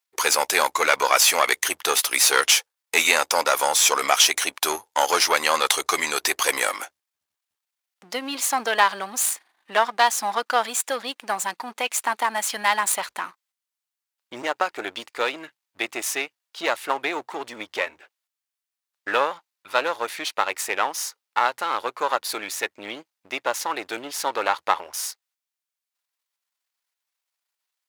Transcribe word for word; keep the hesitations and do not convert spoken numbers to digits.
Présenté en collaboration avec Cryptost Research, ayez un temps d'avance sur le marché crypto en rejoignant notre communauté premium. deux mille cent dollars l'once, l'or bat son record historique dans un contexte international incertain. Il n'y a pas que le Bitcoin, B T C, qui a flambé au cours du week-end. L'or, valeur refuge par excellence, a atteint un record absolu cette nuit, dépassant les deux mille cent dollars par once.